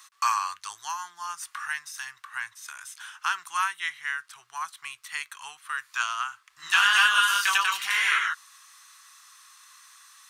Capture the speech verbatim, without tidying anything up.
Ah, the long-lost prince and princess. I'm glad you're here to watch me take over the... None of us don't care!